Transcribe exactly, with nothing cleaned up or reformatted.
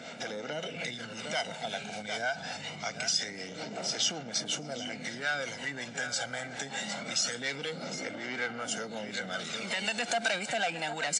celebrar e invitar a la comunidad a que se, se sume, se sume a las actividades, las vive intensamente y celebre el vivir en una ciudad como Villa María. Intendente, está prevista la inauguración